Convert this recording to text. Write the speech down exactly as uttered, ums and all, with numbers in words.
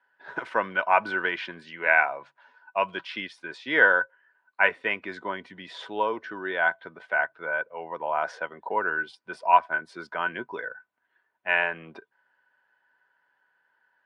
from the observations you have of the Chiefs this year, I think is going to be slow to react to the fact that over the last seven quarters, this offense has gone nuclear. And